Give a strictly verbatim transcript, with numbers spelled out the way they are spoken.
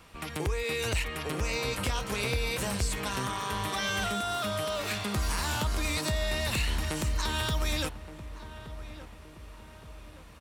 We'll wake up with a smile. I'll be there. I will.